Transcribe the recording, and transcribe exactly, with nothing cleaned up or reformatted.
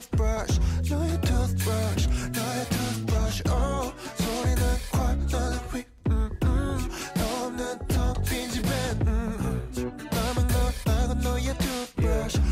brush, 너의 toothbrush, 너의 toothbrush. Oh, 소리는 꽉 너는 휘, 음, 음. 너 없는 텅 빈 집엔 음, 음. 나만 너 하고 너의 toothbrush.